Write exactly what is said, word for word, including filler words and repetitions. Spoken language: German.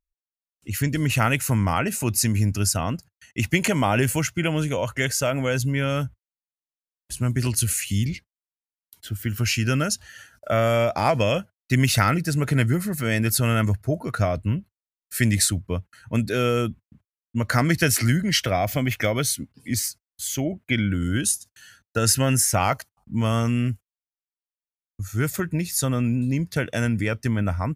Ich finde die Mechanik von Malifaux ziemlich interessant. Ich bin kein Malifaux-Spieler, muss ich auch gleich sagen, weil es mir ist mir ein bisschen zu viel. Zu viel Verschiedenes. Äh, aber die Mechanik, dass man keine Würfel verwendet, sondern einfach Pokerkarten, finde ich super. Und äh, man kann mich da jetzt Lügen strafen, aber ich glaube, es ist so gelöst, dass man sagt, man würfelt nicht, sondern nimmt halt einen Wert, den man in der Hand